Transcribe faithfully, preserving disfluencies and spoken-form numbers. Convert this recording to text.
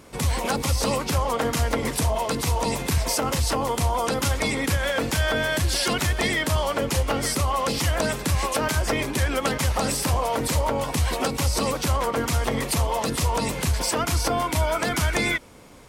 نفس و جان منی تا تو سر سامان منی دل دل شده دیوانه و مساشه تر از این دل مگه هستا تو نفس و جان منی تا تو سر سامان منی